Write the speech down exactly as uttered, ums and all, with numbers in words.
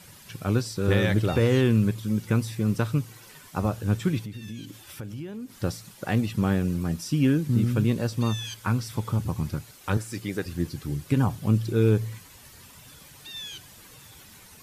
Schon alles äh, ja, ja, mit klar. Bällen, mit, mit ganz vielen Sachen. Aber natürlich, die, die verlieren, das ist eigentlich mein, mein Ziel, die mhm. verlieren erstmal Angst vor Körperkontakt. Angst, sich gegenseitig weh zu tun. Genau. Und äh,